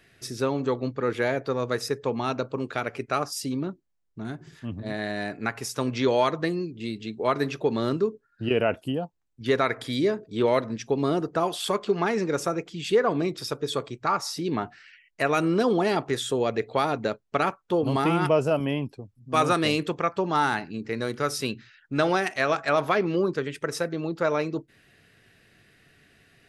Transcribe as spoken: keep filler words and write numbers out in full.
decisão de algum projeto ela vai ser tomada por um cara que está acima, né? Uhum. É, na questão de ordem, de, de ordem de comando. Hierarquia. De hierarquia e ordem de comando e tal. Só que o mais engraçado é que, geralmente, essa pessoa que está acima, ela não é a pessoa adequada para tomar... Não tem embasamento. Embasamento para tomar, entendeu? Então, assim, não é... Ela, ela vai muito, a gente percebe muito ela indo